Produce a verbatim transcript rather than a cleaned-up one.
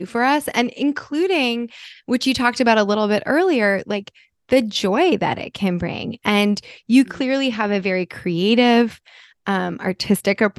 for us, and including, which you talked about a little bit earlier, like the joy that it can bring. And you clearly have a very creative, um, artistic